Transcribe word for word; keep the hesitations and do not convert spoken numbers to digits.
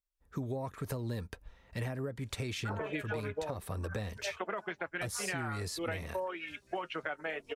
who walked with a limp and had a reputation for being tough on the bench. A serious man.